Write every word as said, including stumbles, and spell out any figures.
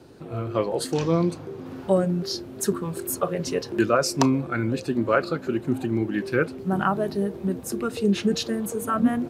äh, herausfordernd und zukunftsorientiert. Wir leisten einen wichtigen Beitrag für die künftige Mobilität. Man arbeitet mit super vielen Schnittstellen zusammen.